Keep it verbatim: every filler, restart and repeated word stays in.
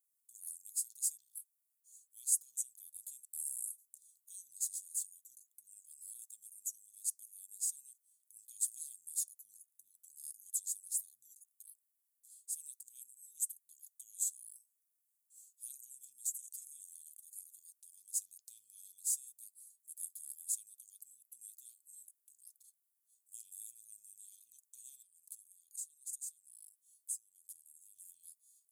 Turhannekselta sille. Vastaus on tietenkin ei. Kaulassa sijaitseva kurkku on vanha Itämeren suomalaisperäinen sana, kun taas vihanneskurkku tulee ruotsin sanasta gurka. Sanat vain muistuttavat toisiaan. Harvoin ilmestyy kirjoja, jotka kertovat tavalliselle tallaajalle siitä, miten kielen sanat ovat muuttuneet ja muuttuvat. Ville Elorannan ja Lotta Jalvan kirja Sanasta sanaan, suomen kielen jäljillä,